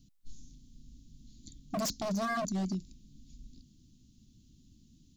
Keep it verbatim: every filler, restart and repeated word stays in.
господин медведев.